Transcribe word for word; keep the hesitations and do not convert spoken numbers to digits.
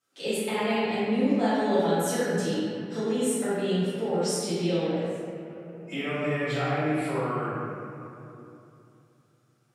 is adding a new level of uncertainty police are being forced to deal with. You know, the anxiety for